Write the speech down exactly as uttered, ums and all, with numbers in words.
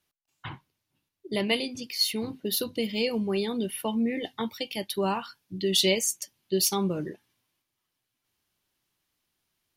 La malédiction peut s'opérer au moyen de formules imprécatoires, de gestes, de symboles.